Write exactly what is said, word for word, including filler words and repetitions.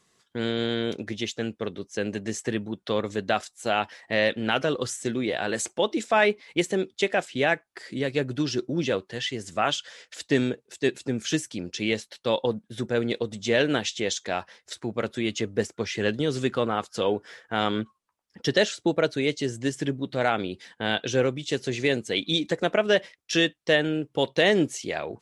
gdzieś ten producent, dystrybutor, wydawca nadal oscyluje, ale Spotify, jestem ciekaw, jak, jak, jak duży udział też jest wasz w tym, w, ty, w tym wszystkim. Czy jest to od, zupełnie oddzielna ścieżka, współpracujecie bezpośrednio z wykonawcą, um, czy też współpracujecie z dystrybutorami, że robicie coś więcej i tak naprawdę czy ten potencjał